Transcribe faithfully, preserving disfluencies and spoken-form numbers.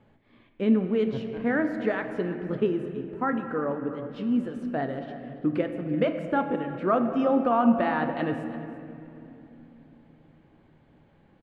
in which Paris Jackson plays a party girl with a Jesus fetish who gets mixed up in a drug deal gone bad and is